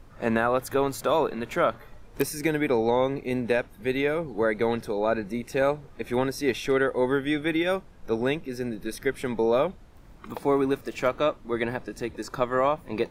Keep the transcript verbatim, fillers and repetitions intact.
And now let's go install it in the truck. This is going to be the long, in-depth video where I go into a lot of detail. If you want to see a shorter overview video, the link is in the description below. Before we lift the truck up, we're going to have to take this cover off and get